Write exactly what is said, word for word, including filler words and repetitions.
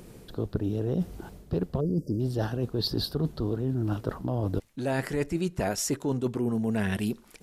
scoprire per poi utilizzare queste strutture in un altro modo. La creatività, secondo Bruno Munari,